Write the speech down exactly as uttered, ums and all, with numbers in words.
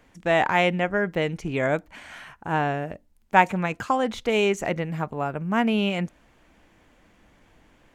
But I had never been to Europe. Uh, back in my college days, I didn't have a lot of money, and